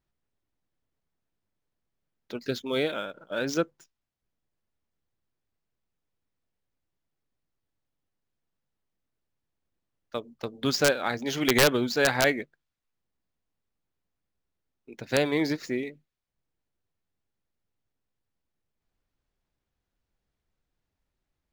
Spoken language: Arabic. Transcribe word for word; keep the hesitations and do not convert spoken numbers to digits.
قلت اسمه ايه؟ ع- عزت. طب طب دوس، عايزين نشوف الاجابه، دوس اي حاجه. انت فاهم ايه وزفت ايه؟